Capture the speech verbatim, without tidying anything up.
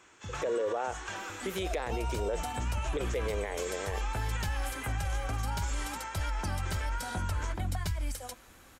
กันเลยว่าวิธีการจริงๆแล้วมันเป็นยังไงนะฮะ